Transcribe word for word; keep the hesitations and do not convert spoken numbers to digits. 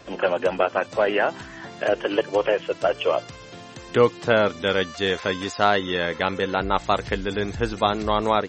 ከመገንባት አኳያ ትልቅ ቦታ ይሰጣቸዋል። ዶክተር ደረጀ ፈይሳ የጋምቤላና አፋር ክልልን ህዝብ አኗኗር